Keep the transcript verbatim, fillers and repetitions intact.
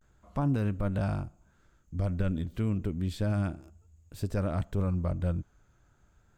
Pan daripada badan itu untuk bisa secara aturan badan